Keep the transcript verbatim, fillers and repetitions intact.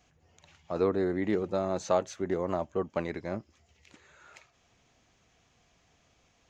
அதோடைய வீடியோ தான் ஷார்ட்ஸ் வீடியோவை நான் அப்லோட் பண்ணியிருக்கேன்.